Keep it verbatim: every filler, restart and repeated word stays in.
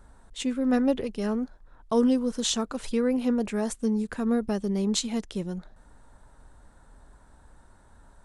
She remembered again, only with the shock of hearing him address the newcomer by the name she had given.